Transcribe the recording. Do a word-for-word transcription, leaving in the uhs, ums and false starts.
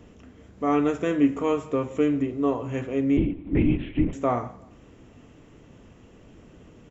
but understand because the film did not have any mainstream star